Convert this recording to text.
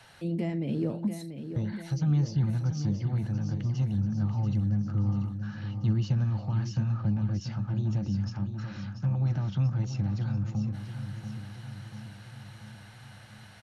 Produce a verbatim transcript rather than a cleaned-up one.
应该没有，应该没有。对，它上面是有那个紫玉味的那个冰淇淋，然后有那个有一些那个花生和那个巧克力在顶上，那个味道综合起来就很丰富。